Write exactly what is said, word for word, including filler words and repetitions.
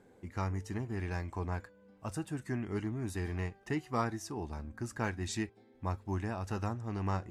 İkametine verilen konak, Atatürk'ün ölümü üzerine tek varisi olan kız kardeşi Makbule Atadan Hanım'a